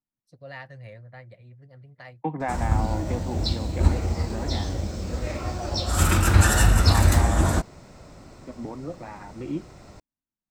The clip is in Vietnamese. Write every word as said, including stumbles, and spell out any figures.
Sô cô la thương hiệu người ta dạy tiếng Anh tiếng Tây. Quốc gia nào tiêu thụ nhiều kẹo nhất trên thế giới nhỉ? Chọn bốn nước là Mỹ,